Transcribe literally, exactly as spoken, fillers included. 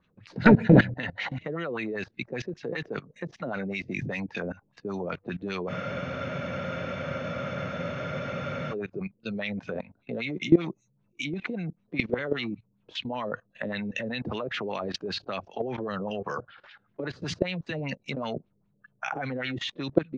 It really is because it's a, it's a, it's not an easy thing to to uh, to do. The, the main thing, you know, you you you can be very smart and and intellectualize this stuff over and over, but it's the same thing. You know, I mean, are you stupid